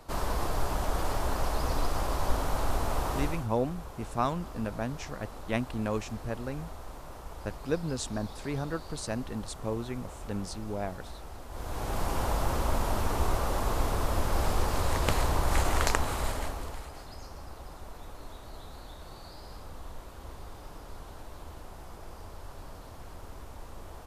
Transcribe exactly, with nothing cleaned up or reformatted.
Leaving home, he found an adventure at Yankee Notion Peddling that glibness meant three hundred percent in disposing of flimsy wares.